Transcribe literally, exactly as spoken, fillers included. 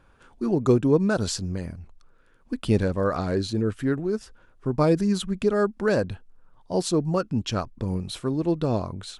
We will go to a medicine man. We can't have our eyes interfered with, for by these we get our bread, also mutton chop bones for little dogs.